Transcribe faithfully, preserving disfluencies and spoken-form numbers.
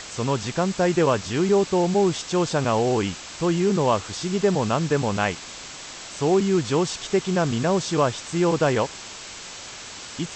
その時間帯では重要と思う視聴者が多いというのは不思議でも何でもない。そういう常識的な見直しは必要だよ。